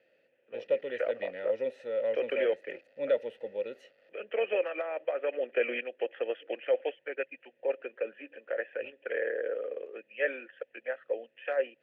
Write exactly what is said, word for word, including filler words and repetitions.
Deci totul este bine, a ajuns, a ajuns totul e ok. Unde au fost coborâți? Într-o zonă la baza muntelui, nu pot să vă spun. Și au fost pregătit un cort încălzit în care să intre în el, să primească un ceai.